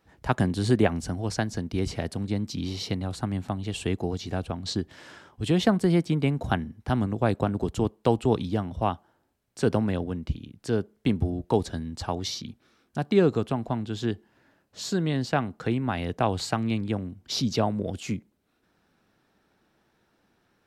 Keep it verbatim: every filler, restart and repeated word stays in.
它可能只是两层或三层叠起来，中间挤一些线条，上面放一些水果或其他装饰。我觉得像这些经典款，他们的外观如果做都做一样的话，这都没有问题，这并不构成抄袭。那第二个状况就是，市面上可以买得到商业用矽胶模具，